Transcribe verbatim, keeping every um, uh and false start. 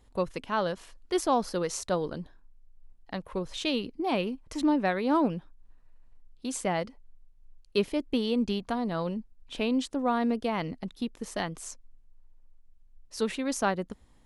Quoth the Caliph, "This also is stolen." And quoth she, "Nay, 'tis my very own." He said, "If it be indeed thine own, change the rhyme again and keep the sense." So she recited the